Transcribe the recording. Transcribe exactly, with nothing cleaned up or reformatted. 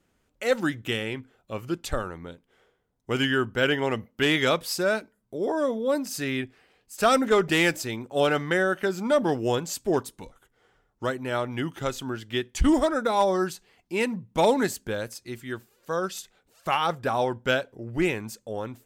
every game of the tournament. Whether you're betting on a big upset or a one seed, it's time to go dancing on America's number one sportsbook. Right now, new customers get two hundred dollars in bonus bets if your first five dollar bet wins on